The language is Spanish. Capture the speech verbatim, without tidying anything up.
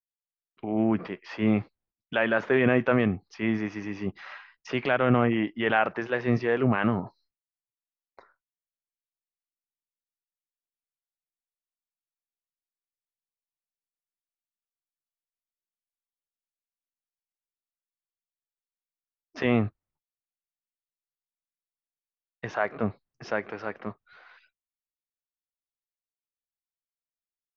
Uy, que- sí, la hilaste bien ahí también. Sí, sí, sí, sí, sí. Sí, claro, no, y, y el arte es la esencia del humano. Sí, exacto, exacto, exacto.